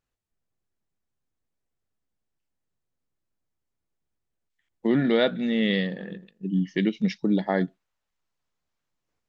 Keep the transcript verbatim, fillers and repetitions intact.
قول له يا ابني، الفلوس مش كل حاجة.